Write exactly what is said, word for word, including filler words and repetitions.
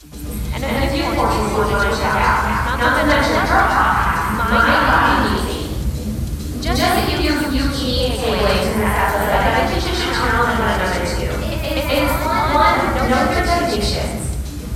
And a few courses you want to check out, not to mention Drop might be easy. Just a few key takeaways in this episode that I think you should turn on and another two. It's one, no expectations.